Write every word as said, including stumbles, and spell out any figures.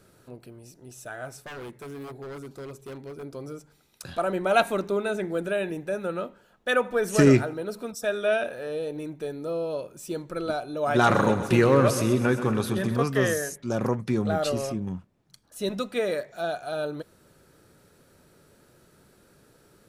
como que mis, mis sagas favoritas de videojuegos de todos los tiempos. Entonces, para mi mala fortuna se encuentran en Nintendo, ¿no? Pero pues bueno, sí. al menos con Zelda, eh, Nintendo siempre la, lo ha hecho. La rompió, sí, ¿no? Y con los Siento últimos que, dos la rompió claro, muchísimo. Siento que a, al menos